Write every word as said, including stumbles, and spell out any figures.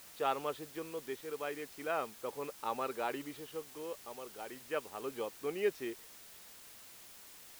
চার মাসের জন্য দেশের বাইরে ছিলাম, তখন আমার গাড়ি বিশেষজ্ঞ আমার গাড়ির যা ভালো যত্ন নিয়েছে